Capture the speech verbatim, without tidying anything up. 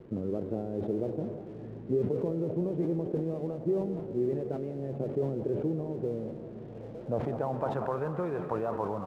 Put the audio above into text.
No, el Barça es el Barça. Y después con el dos uno sí que hemos tenido alguna acción y viene también esa acción, el tres uno, que nos quita un pase por dentro y después ya, pues bueno,